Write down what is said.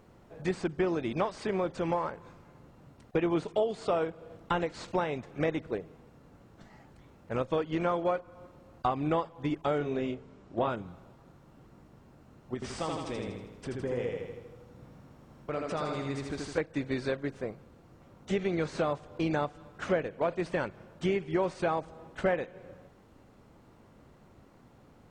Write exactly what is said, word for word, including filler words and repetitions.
disability, not similar to mine, but it was also unexplained medically. And I thought, you know what? I'm not the only one with something to bear. But I'm telling you, this perspective is everything. Giving yourself enough credit. Write this down. Give yourself credit.